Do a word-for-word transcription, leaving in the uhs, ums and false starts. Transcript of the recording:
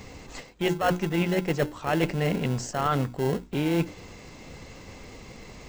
ये इस बात की दलील है कि जब खालिक ने इंसान को एक